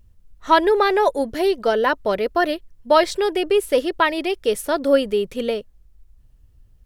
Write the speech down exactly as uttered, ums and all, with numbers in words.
ହନୁମାନ ଉଭେଇ ଗଲା ପରେ ପରେ, ବୈଷ୍ଣୋଦେବୀ ସେହି ପାଣିରେ କେଶ ଧୋଇ ଦେଇଥିଲେ ।